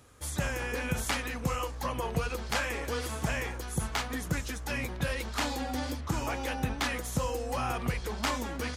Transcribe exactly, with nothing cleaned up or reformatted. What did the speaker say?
In the city where I'm from, I wear the pants. pants. These bitches think they cool, cool. I got the dick, so I make the rules.